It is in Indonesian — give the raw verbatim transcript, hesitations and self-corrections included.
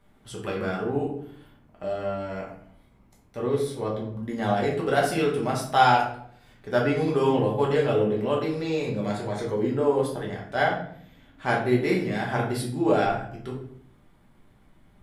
supply baru, uh, terus waktu dinyalain tuh berhasil, cuma stuck. Kita bingung dong, loh kok dia nggak loading-loading nih, nggak masuk-masuk ke Windows. Ternyata H D D-nya, hard disk gua itu